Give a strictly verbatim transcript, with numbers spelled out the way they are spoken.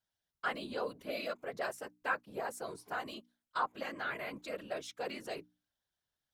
आणि यौधेय प्रजासत्ताक ह्या संस्थांनी आपल्या नाण्यांचेर लश्करी जैत